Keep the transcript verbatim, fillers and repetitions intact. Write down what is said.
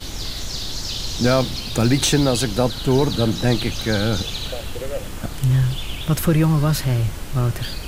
Ja, dat liedje, als ik dat hoor, dan denk ik... Uh... Ja. Wat voor jongen was hij, Wouter?